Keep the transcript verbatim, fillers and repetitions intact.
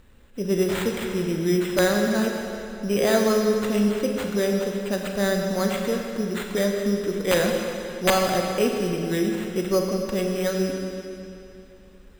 If it is sixty degrees Fahrenheit, the air will retain six grams of transparent moisture to the square foot of air, while at eighty degrees it will contain nearly